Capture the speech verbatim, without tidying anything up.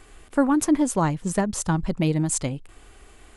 For once in his life, Zeb Stump had made a mistake.